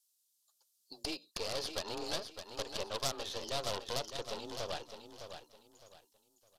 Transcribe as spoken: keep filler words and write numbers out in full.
Dic que és benigne perquè no va més enllà del plat que tenim davant.